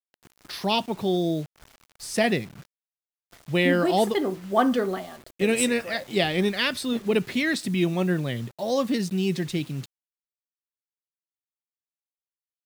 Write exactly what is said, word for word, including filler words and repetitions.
tropical setting where all the in a wonderland. You know, in a yeah, in an absolute what appears to be a wonderland, all of his needs are taken